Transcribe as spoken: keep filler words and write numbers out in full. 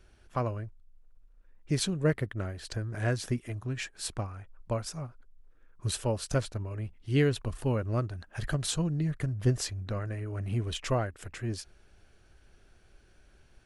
Following, he soon recognized him as the English spy Barsad, whose false testimony years before in London had come so near convincing Darnay when he was tried for treason.